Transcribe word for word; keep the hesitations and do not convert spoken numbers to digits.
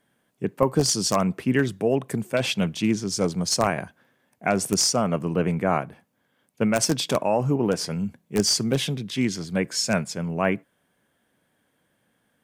It focuses on Peter's bold confession of Jesus as Messiah, as the Son of the living God. The message to all who will listen is submission to Jesus makes sense in light